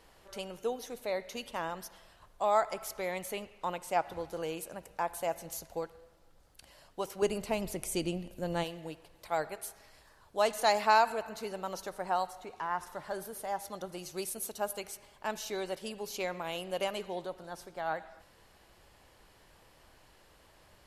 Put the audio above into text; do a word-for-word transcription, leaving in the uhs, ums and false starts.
of those referred to C A M S are experiencing unacceptable delays in accessing support, with waiting times exceeding the nine-week targets. Whilst I have written to the Minister for Health to ask for his assessment of these recent statistics, I am sure that he will share mine that any hold-up in this regard